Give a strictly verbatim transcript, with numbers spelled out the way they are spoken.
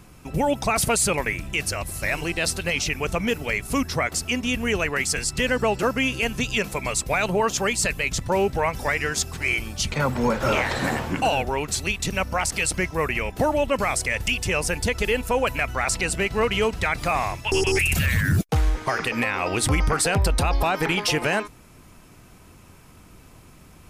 World-class facility. It's a family destination with a midway, food trucks, Indian relay races, dinner bell derby, and the infamous wild horse race that makes pro bronc riders cringe. Cowboy up. Yeah. All roads lead to Nebraska's Big Rodeo, Burwell, Nebraska. Details and ticket info at nebraskas big rodeo dot com. We'll be there. Hearken now as we present the top five at each event.